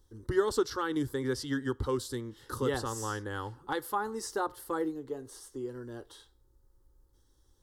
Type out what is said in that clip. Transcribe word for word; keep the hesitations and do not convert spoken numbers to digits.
But you're also trying new things. I see you're, you're posting clips yes. online now. I finally stopped fighting against the internet